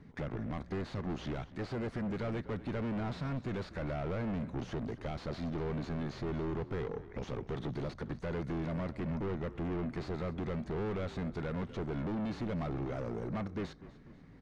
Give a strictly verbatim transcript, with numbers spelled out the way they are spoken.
Claro, el martes a Rusia, que se defenderá de cualquier amenaza ante la escalada en la incursión de cazas y drones en el cielo europeo. Los aeropuertos de las capitales de Dinamarca y Noruega tuvieron que cerrar durante horas entre la noche del lunes y la madrugada del martes,